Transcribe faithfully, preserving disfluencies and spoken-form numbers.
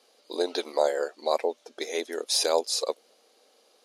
Lindenmayer modeled the behavior of cells of